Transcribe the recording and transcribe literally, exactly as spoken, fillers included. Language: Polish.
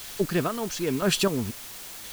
ukrywaną przyjemnością